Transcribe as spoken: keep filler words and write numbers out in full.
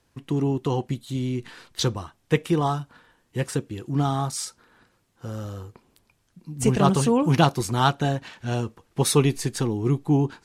kulturu toho pití, třeba tequila, jak se pije u nás, možná to, možná to znáte, posolit si celou ruku,